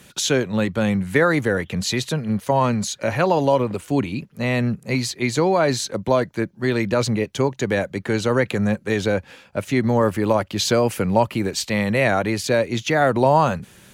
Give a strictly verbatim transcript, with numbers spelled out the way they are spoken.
certainly been very, very consistent and finds a hell of a lot of the footy. And he's he's always a bloke that really doesn't get talked about, because I reckon that there's a, a few more of you like yourself and Lockie that stand out, is uh, is Jarryd Lyon.